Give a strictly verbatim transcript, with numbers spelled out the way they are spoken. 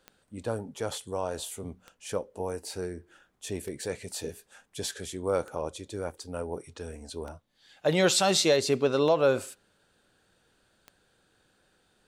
You don't just rise from shop boy to chief executive just because you work hard. You do have to know what you're doing as well. And you're associated with a lot of